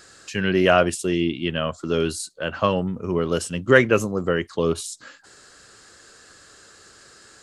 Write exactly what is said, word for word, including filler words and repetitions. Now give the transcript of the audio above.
opportunity, obviously, you know, for those at home who are listening, Greg doesn't live very close